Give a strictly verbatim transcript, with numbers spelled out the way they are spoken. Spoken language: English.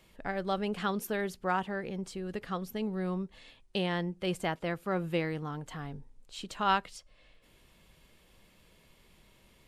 Our loving counselors brought her into the counseling room, and they sat there for a very long time. She talked.